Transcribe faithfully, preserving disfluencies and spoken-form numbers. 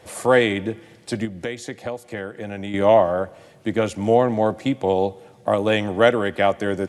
afraid to do basic health care in an E R because more and more people are laying rhetoric out there that